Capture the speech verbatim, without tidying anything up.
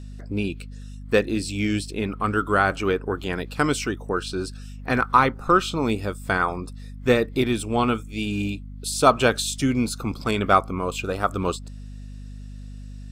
technique that is used in undergraduate organic chemistry courses, and I personally have found that it is one of the subjects students complain about the most, or they have the most